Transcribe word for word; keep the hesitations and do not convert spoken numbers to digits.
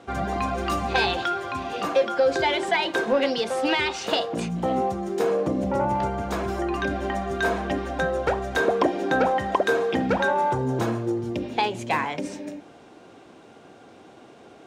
Hey, if Ghost out of sight, we're gonna be a smash hit. Thanks, guys.